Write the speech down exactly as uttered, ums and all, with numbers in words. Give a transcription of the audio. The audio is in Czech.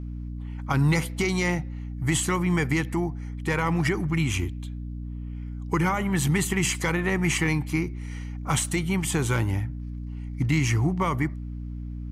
a nechtěně vyslovíme větu, která může ublížit. Odháním z mysli škaredé myšlenky a stydím se za ně. Když huba vyp...